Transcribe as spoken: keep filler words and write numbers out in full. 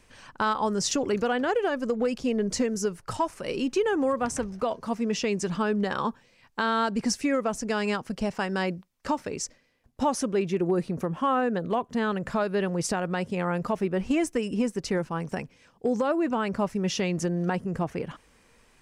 uh, on this shortly. But I noted over the weekend in terms of coffee, do you know more of us have got coffee machines at home now uh, because fewer of us are going out for cafe-made coffees, possibly due to working from home and lockdown and COVID, and we started making our own coffee. But here's the here's the terrifying thing. Although we're buying coffee machines and making coffee at home,